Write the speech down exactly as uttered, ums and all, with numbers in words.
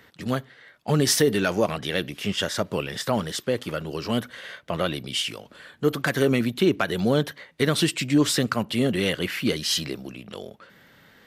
Du moins, on essaie de l'avoir en direct du Kinshasa pour l'instant. On espère qu'il va nous rejoindre pendant l'émission. Notre quatrième invité, et pas des moindres, est dans ce studio cinquante et un de R F I à Issy-les-Moulineaux.